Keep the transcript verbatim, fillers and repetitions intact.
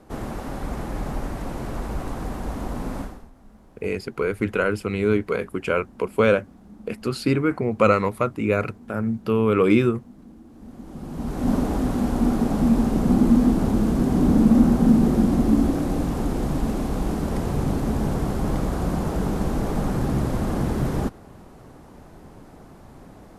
Eh, se puede filtrar el sonido y puedes escuchar por fuera. Esto sirve como para no fatigar tanto el oído.